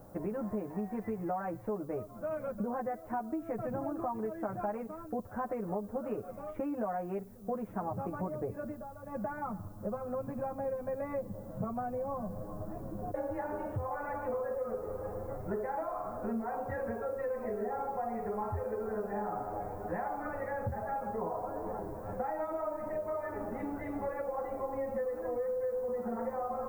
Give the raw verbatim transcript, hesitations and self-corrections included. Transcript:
বিরুদ্ধে বিজেপির লড়াই চলবে। দু হাজার ছাব্বিশে তৃণমূল কংগ্রেস সরকারের উৎখাতের মধ্য দিয়ে সেই লড়াইয়ের পরিসমাপ্তি ঘটবে। এবং নন্দীগ্রামের এমএলএ সম্মানীয় মানুষের ভেতর দিয়ে ল্যাম্প বানিয়েছে, মাছের ভেতরে ল্যাম্প মানে যেখানে ফ্যাটান শো হয়। তাই আমরা অভিষেক দিন দিন করে বডি কমিয়েছে, আগে আমার